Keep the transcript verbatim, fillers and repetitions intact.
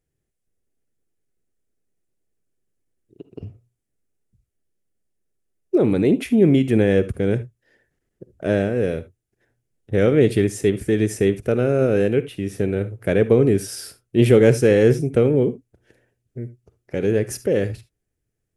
Não, mas nem tinha mídia na época, né? É, é. Realmente, ele sempre, ele sempre tá na é notícia, né? O cara é bom nisso. E jogar C S, então, o cara é expert.